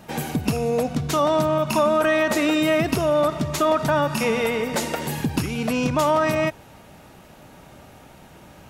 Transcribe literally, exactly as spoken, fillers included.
মুক্ত করে দিয়ে দৈত্যটাকে বিনিময়ে